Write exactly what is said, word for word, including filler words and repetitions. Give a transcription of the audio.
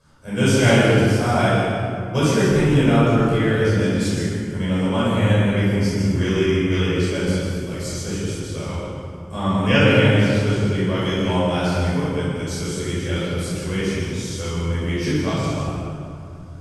And this guy has to decide, what's your opinion about the beer as an industry? I mean, on the one hand, everything seems really, really expensive, like suspicious or so. Um, on the other hand, it's supposed to be rugged, long-lasting equipment that's supposed to get you out of those situations, so maybe it should cost a lot.